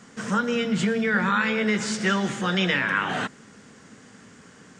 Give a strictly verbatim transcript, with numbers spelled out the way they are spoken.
Funny in junior high, and it's still funny now.